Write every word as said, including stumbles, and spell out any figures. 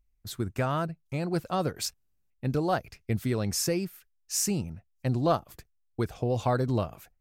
with God and with others, and delight in feeling safe, seen, and loved with wholehearted love.